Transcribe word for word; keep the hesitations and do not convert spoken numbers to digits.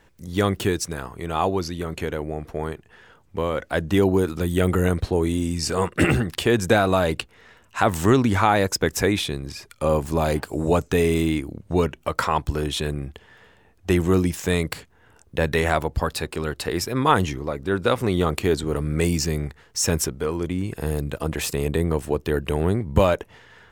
young kids now. You know, I was a young kid at one point, but I deal with the younger employees, um, kids that like have really high expectations of like what they would accomplish, and they really think that they have a particular taste. And mind you, like they're definitely young kids with amazing sensibility and understanding of what they're doing, but